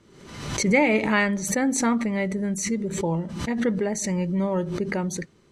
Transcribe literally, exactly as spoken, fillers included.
Today I understand something I didn't see before. Every blessing ignored becomes a